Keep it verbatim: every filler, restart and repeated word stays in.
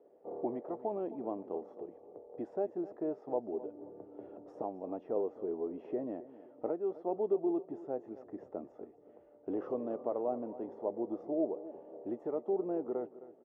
У микрофона Иван Толстой. Писательская свобода. С самого начала своего вещания Радио Свобода было писательской станцией. Лишенная парламента и свободы слова, литературная гражданская